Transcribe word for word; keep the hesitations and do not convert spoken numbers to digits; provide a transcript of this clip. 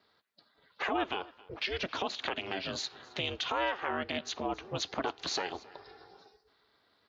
However, due to cost-cutting measures, the entire Harrogate squad was put up for sale.